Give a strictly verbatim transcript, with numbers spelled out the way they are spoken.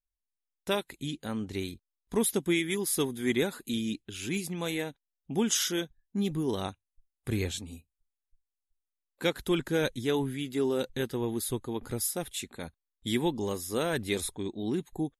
Так и Андрей просто появился в дверях, и жизнь моя больше не была прежней. Как только я увидела этого высокого красавчика, его глаза, дерзкую улыбку